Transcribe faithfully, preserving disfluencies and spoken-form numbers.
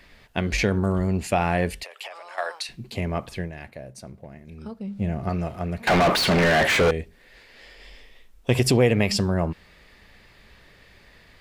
I'm sure Maroon five to Kevin Hart came up through N A C A at some point. And, okay. You know, on the on the come ups when you're actually like, it's a way to make some real.